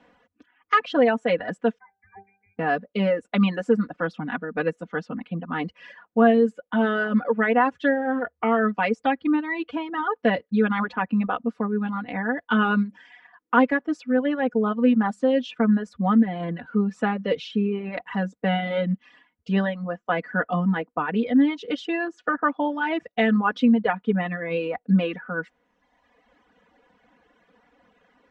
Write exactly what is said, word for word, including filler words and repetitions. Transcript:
Actually, I'll say this, the of is I mean, this isn't the first one ever, but it's the first one that came to mind, was, um, right after our Vice documentary came out that you and I were talking about before we went on air, um, I got this really, like, lovely message from this woman who said that she has been dealing with, like, her own, like, body image issues for her whole life, and watching the documentary made her